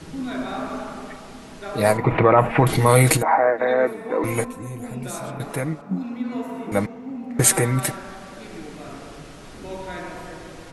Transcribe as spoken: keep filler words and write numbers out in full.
يعني كنت بلعب فورتنايت لحد اقول لك ايه لحد السيزون التالت لما الناس كانت